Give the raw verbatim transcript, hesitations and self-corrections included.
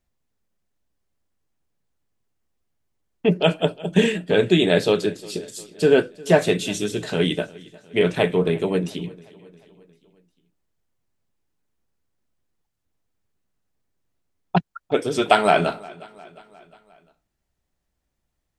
可能对你来说，这这这个价钱其实是可以的，没有太多的一个问题。这是当然了。